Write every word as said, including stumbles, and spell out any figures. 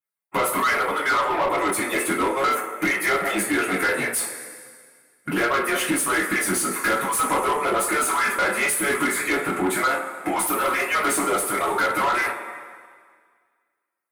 Построенному на мировом обороте нефтедолларов придет неизбежный конец. Для поддержки своих тезисов Картузов подробно рассказывает о действиях президента Путина по установлению государственного контроля